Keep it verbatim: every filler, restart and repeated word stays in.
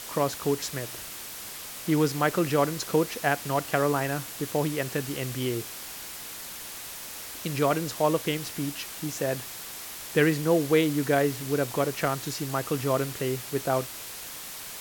cross-coach Smith. He was Michael Jordan's coach at North Carolina before he entered the N B A. In Jordan's Hall of Fame speech, he said, "There is no way you guys would have got a chance to see Michael Jordan play without